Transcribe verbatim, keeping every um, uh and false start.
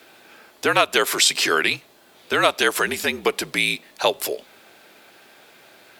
They're not there for security. They're not there for anything but to be helpful.